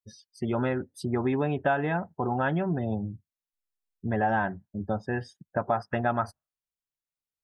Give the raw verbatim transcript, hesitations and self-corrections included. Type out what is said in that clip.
Si yo me, si yo vivo en Italia por un año, me, me la dan. Entonces, capaz tenga más.